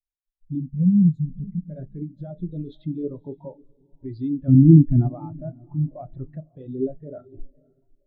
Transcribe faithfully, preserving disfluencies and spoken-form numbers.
L'interno risulta più caratterizzato dallo stile rococò, presenta un'unica navata con quattro cappelle laterali.